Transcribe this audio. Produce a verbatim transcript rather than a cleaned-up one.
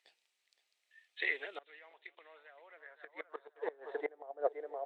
Sí, nosotros llevamos tiempo, no desde ahora, desde hace tiempo, se tiene más o menos, tiene más